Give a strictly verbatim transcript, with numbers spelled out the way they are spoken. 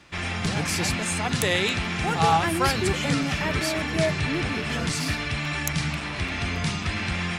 It's just Sunday. Uh, friends,